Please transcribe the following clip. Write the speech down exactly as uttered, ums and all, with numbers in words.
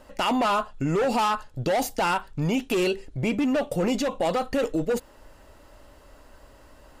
তামা, লোহা, দস্তা, নিকেল, বিভিন্ন খনিজ পদার্থের উপস্থিতি